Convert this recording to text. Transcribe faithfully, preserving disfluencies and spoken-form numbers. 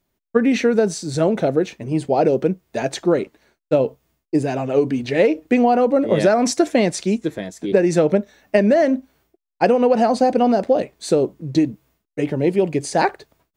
Pretty sure that's zone coverage, and he's wide open. That's great. So is that on O B J being wide open, or yeah. is that on Stefanski, Stefanski that he's open? And then I don't know what else happened on that play. So did Baker Mayfield get sacked?